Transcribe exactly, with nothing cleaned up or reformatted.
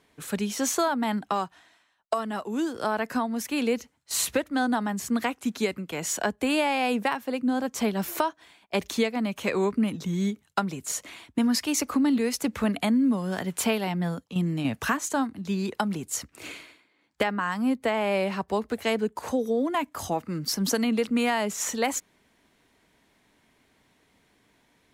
Fordi så sidder man og ånder ud, og der kommer måske lidt spyt med, når man sådan rigtig giver den gas. Og det er i hvert fald ikke noget, der taler for, at kirkerne kan åbne lige om lidt. Men måske så kunne man løse det på en anden måde, og det taler jeg med en præst om lige om lidt. Der er mange, der har brugt begrebet coronakroppen som sådan en lidt mere slask